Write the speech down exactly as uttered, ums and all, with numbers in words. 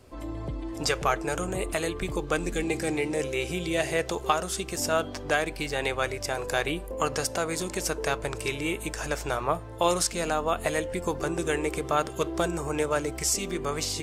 जब पार्टनरों ने L L P को बंद करने का निर्णय ले ही लिया है तो आर ओ सी के साथ दायर की जाने वाली जानकारी और दस्तावेजों के सत्यापन के लिए एक हलफनामा और उसके अलावा एल एल पी को बंद करने के बाद उत्पन्न होने वाले किसी भी भविष्य